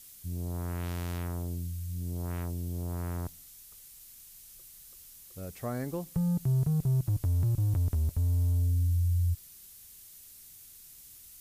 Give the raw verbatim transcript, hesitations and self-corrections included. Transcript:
Uh, triangle.